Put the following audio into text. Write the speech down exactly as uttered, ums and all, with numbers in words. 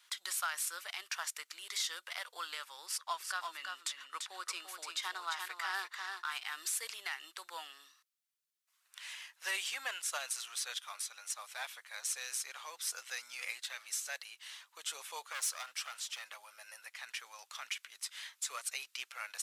decisive and trusted leadership at all levels of government. Of government. Reporting, Reporting for Channel, for Channel Africa, Africa, I am Selina Ntobong. The Human Sciences Research Council in South Africa says it hopes the new H I V study, which will focus on transgender women in the country, will contribute towards a deeper understanding